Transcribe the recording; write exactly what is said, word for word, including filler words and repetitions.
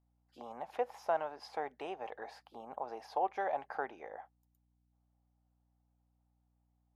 Erskine, fifth son of Sir David Erskine, was a soldier and courtier.